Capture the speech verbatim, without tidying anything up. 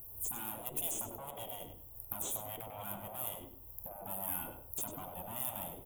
sa iti sappo ɗiɗi a sumiɗum laabi nayi ɗum daña capanɗe nayi nayi